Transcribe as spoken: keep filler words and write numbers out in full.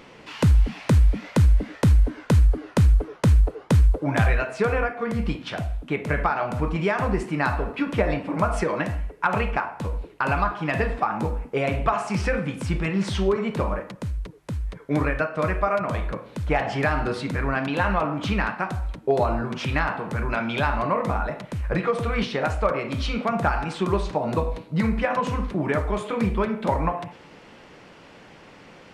Una redazione raccogliticcia che prepara un quotidiano destinato più che all'informazione al ricatto, alla macchina del fango e ai bassi servizi per il suo editore. Un redattore paranoico che, aggirandosi per una Milano allucinata o allucinato per una Milano normale, ricostruisce la storia di cinquanta anni sullo sfondo di un piano sulfureo costruito intorno